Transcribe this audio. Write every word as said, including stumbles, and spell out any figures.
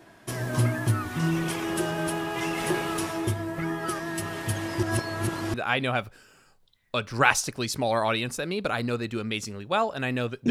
I know have a drastically smaller audience than me, but I know they do amazingly well, and I know that